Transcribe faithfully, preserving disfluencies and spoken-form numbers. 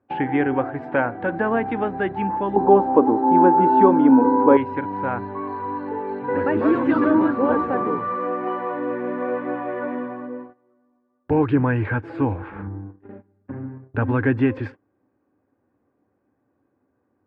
веры во Христа, так давайте воздадим хвалу Господу и вознесем Ему свои сердца. Вознесем Господу. Боги моих отцов, да благодетельствует